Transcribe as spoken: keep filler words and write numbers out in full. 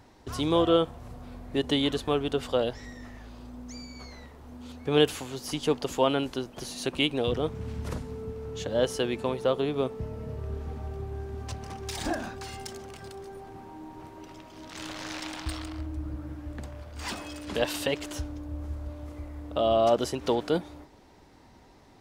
Jetzt immer oder wird der jedes Mal wieder frei? Bin mir nicht sicher, ob da vorne, das, das ist ein Gegner, oder? Scheiße, wie komme ich da rüber? Perfekt. Ah, das sind Tote.